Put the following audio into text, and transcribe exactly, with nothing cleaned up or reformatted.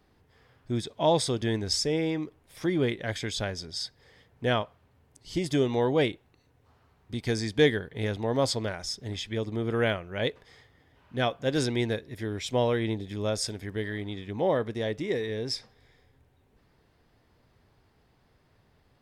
who's also doing the same free weight exercises. Now, he's doing more weight because he's bigger, he has more muscle mass, and he should be able to move it around, right? Now, that doesn't mean that if you're smaller, you need to do less, and if you're bigger, you need to do more. But the idea is